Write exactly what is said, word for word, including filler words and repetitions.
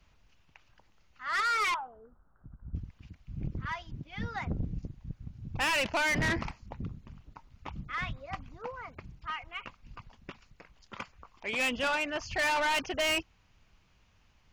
Hi. How you doing? Howdy, partner. How you doing, partner? Are you enjoying this trail ride today?